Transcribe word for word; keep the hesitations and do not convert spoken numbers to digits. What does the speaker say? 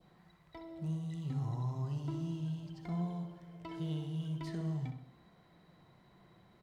你有一种一种